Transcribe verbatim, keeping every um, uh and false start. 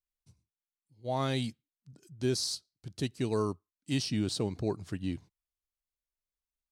why this particular issue is so important for you.